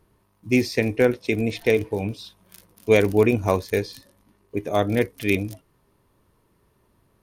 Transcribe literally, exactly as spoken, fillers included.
These central chimney-style homes were boarding houses with ornate trim.